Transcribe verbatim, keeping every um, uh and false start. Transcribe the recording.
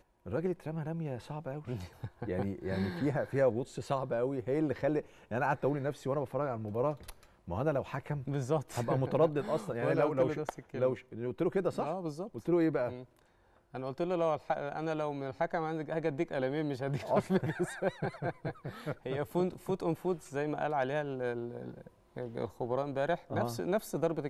الراجل اترمى رميه صعبه قوي يعني يعني فيها فيها غطس صعب قوي، هي اللي خلت يعني انا قعدت اقول لنفسي وانا بتفرج على المباراه ما انا لو حكم بالظبط هبقى متردد اصلا يعني لو لو لو قلت له كده صح؟ اه بالظبط. قلت له ايه بقى؟ مم. انا قلت له لو الح... انا لو من الحكم هاجي اديك قلمين مش هديك اصلا هي فوت اون فوت زي ما قال عليها ال... ال... الخبراء امبارح، نفس نفس ضربه